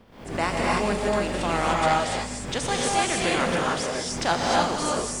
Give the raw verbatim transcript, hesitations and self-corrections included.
Back and forth between far objects, just like standard binoculars, to up close.